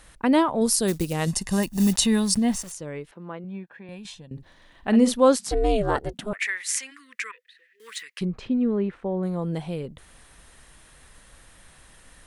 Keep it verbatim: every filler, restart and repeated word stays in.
I now also began to collect the materials necessary for my new creation, and this was to me like the torture of single drops of water continually falling on the head.